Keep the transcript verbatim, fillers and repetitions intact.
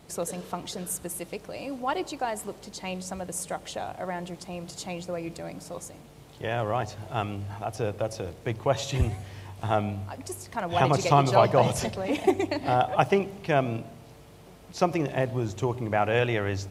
Sourcing function specifically. Why did you guys look to change some of the structure around your team to change the way you're doing sourcing? Yeah, right. Um, that's a that's a big question. Um, Just kind of how much time have I got? uh, I think um, something that Ed was talking about earlier is